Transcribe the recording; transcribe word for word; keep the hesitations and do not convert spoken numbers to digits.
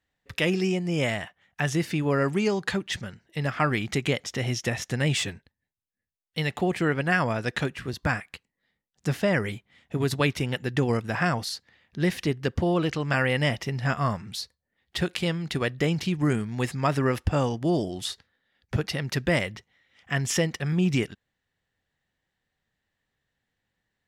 gaily in the air, as if he were a real coachman in a hurry to get to his destination. In a quarter of an hour the coach was back. The fairy, who was waiting at the door of the house, lifted the poor little marionette in her arms, took him to a dainty room with mother-of-pearl walls, put him to bed, and sent immediately